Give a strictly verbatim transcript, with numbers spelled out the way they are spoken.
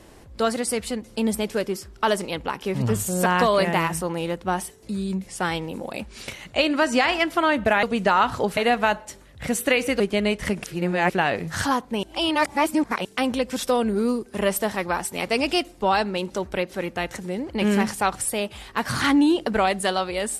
Daar's reception en is net foto's, alles in een plek. Jy hoef dit sukkel en hassle nie. Dit was insane mooi. En was jy een van daai bruid op die dag of jy wat gestres het, het jy net geflou? Glad nie. En ek was nie okay. Eintlik verstaan hoe rustig ek was nie. Ek dink ek het baie mental prep vir die tyd gedoen en ek het mm. vir myself gesê, ek gaan nie 'n bridezilla wees